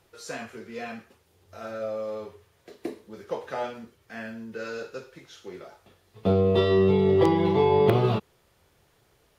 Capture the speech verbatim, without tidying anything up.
sound through the amp uh, with a cop comb and uh, the pig squealer.